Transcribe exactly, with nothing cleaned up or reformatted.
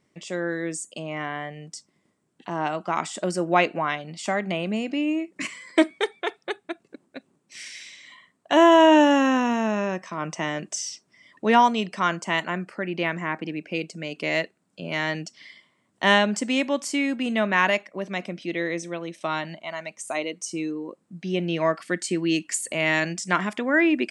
Adventures and, uh, oh gosh, it was a white wine. Chardonnay, maybe? uh, content. We all need content. I'm pretty damn happy to be paid to make it. And um, to be able to be nomadic with my computer is really fun. And I'm excited to be in New York for two weeks and not have to worry because